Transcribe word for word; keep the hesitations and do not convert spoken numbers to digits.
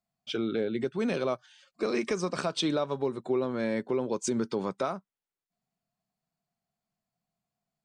של ליגת ווינר, אלא היא כזאת אחת שהיא לאבבול וכולם רוצים בטובתה.